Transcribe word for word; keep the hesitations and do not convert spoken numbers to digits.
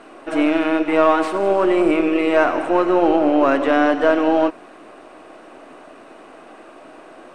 برسولهم ليأخذوه وجادلوا